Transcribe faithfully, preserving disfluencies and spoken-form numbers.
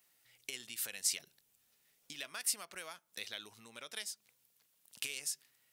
el diferencial. Y la máxima prueba es la luz número tres, que es